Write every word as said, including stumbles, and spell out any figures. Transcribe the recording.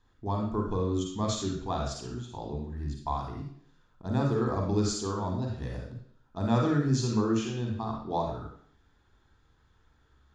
One proposed mustard plasters all over his body, another a blister on the head, another his immersion in hot water.